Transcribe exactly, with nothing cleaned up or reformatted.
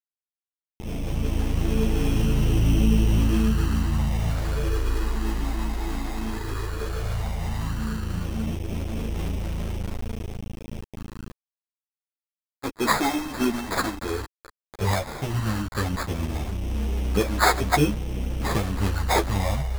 The songs in Sunday, they have so many things going on. The Institute, Sunday Store,